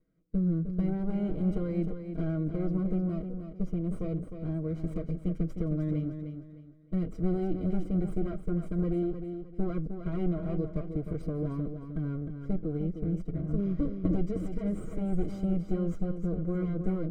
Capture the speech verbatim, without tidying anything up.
Mm-hmm. I really enjoyed, um, there was one thing that Christina said uh, where she said, I think I'm still learning. And it's really interesting to see that from somebody who I've, I know I looked up to for so long, um, creepily through Instagram. And to just kind of see that she deals with what we're all doing.